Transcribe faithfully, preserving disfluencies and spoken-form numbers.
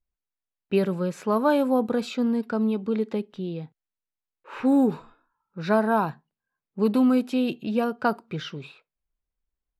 Первые слова его, обращенные ко мне, были такие: «Фу, жара! Вы думаете, я как пишусь?»